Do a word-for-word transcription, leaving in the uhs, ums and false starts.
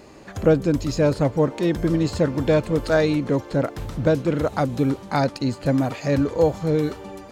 ፕሬዝዳንት ኢሳያስ አፈወርቂ በሚኒስትር ጉዳያት ወጻኢ ዶክተር በድር አብዱል አጢ ተመርሐ ልኡኽ